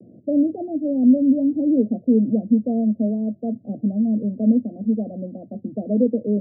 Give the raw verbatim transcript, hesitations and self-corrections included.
ตอนนี้ก็มาพยายามเลี่ยงๆให้อยู่ค่ะคืออย่างที่แจ้งเพราะว่าก็พนักงานเองก็ไม่สามารถที่จะดำเนินการตัดสินใจได้ด้วยตัวเอง